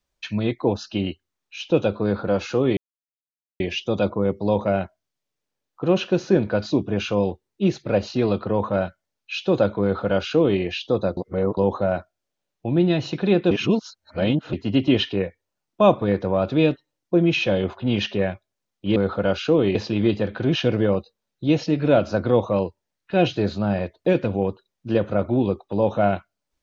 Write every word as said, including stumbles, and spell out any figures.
Маяковский. Что такое хорошо и что такое плохо? Крошка-сын к отцу пришел, и спросила кроха, что такое хорошо и что такое плохо? У меня секреты жуз, эти детишки. Папа этого ответ помещаю в книжке. Если хорошо, если ветер крыши рвет, если град загрохал, каждый знает, это вот для прогулок плохо.